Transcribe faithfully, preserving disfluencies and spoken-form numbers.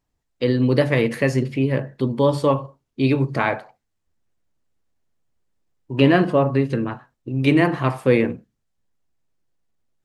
المدافع يتخاذل فيها تتباصى يجيبوا التعادل. جنان في أرضية الملعب، جنان حرفيا.